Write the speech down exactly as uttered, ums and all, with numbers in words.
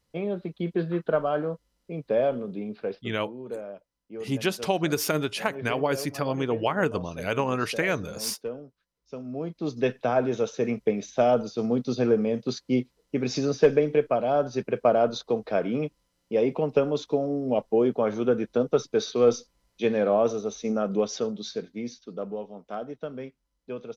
Tem as equipes de trabalho interno, de infraestrutura. You know, he just told me to send a check. Now why is he telling me to wire the money? I don't understand this. Então, são muitos detalhes a serem pensados, são muitos elementos que, que precisam ser bem preparados e preparados com carinho. E aí contamos com o apoio, com a ajuda de tantas pessoas generosas assim na doação do serviço, da boa vontade e também de outras